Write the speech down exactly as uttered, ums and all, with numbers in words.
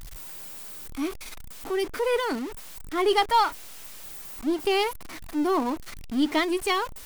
え、これくれるん？ありがとう。見て、どう？いい感じちゃう？